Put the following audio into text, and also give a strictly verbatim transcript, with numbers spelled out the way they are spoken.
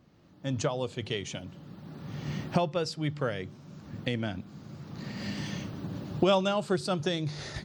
and jollification. Help us, we pray. Amen. Well, now for something